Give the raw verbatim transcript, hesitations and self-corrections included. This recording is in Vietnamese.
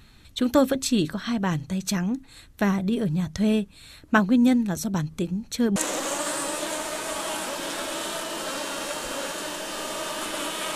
Chúng tôi vẫn chỉ có hai bàn tay trắng và đi ở nhà thuê, mà nguyên nhân là do bản tính chơi.